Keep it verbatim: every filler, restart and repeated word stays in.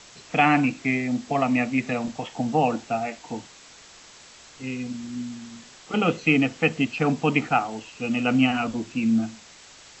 strani che un po' la mia vita è un po' sconvolta, ecco. E, quello sì, in effetti c'è un po' di caos nella mia routine.